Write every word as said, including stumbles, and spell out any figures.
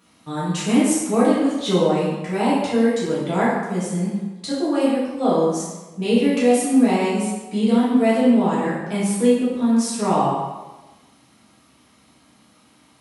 Han, transported with joy, dragged her to a dark prison, took away her clothes, made her dress in rags, feed on bread and water, and sleep upon straw.